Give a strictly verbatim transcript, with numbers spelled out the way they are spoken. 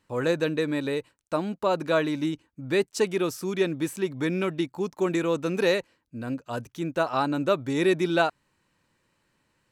ಹೊಳೆ ದಂಡೆ ಮೇಲೆ ತಂಪಾದ್ ಗಾಳಿಲಿ ಬೆಚ್ಚಗಿರೋ ಸೂರ್ಯನ್ ಬಿಸ್ಲಿಗ್ ಬೆನ್ನೊಡ್ಡಿ ಕೂತ್ಕೊಂಡಿರೋದಂದ್ರೆ ನಂಗ್ ಅದ್ಕಿಂತ ಆನಂದ ಬೇರೆದಿಲ್ಲ.